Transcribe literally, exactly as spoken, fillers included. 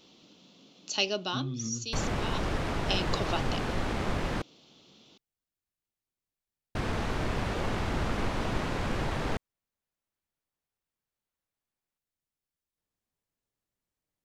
Tigerbalm, mm. Sea Spa, and Convatec.